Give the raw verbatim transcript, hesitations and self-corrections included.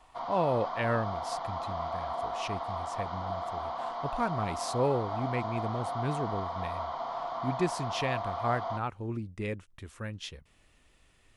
Oh, Aramis, continued Athos, shaking his head mournfully, upon my soul, you make me the most miserable of men. You disenchant a heart not wholly dead to friendship.